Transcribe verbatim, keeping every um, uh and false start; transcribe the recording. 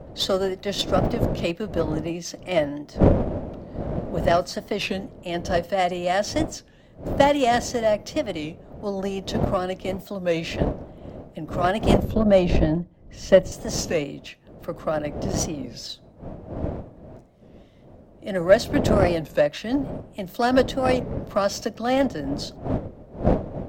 so that the destructive capabilities end. Without sufficient anti-fatty acids, fatty acid activity will lead to chronic inflammation, and chronic inflammation sets the stage for chronic disease. In a respiratory infection, inflammatory prostaglandins